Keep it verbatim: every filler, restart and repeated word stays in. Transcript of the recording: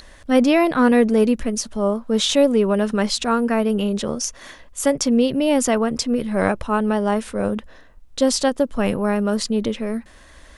My dear and honored Lady Principal was surely one of my strong guiding angels, sent to meet me as I went to meet her upon my life road, just at the point where I most needed her.